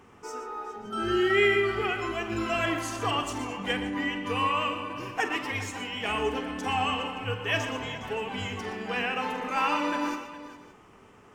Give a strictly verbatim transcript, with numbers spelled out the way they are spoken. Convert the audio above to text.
Even when life starts to get me down, and they chase me out of town, there's no need for me to wear a frown.